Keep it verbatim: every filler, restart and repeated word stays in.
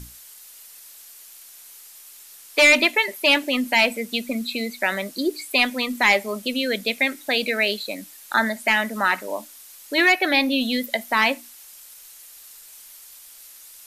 There are different sampling sizes you can choose from, and each sampling size will give you a different play duration on the sound module. We recommend you use a size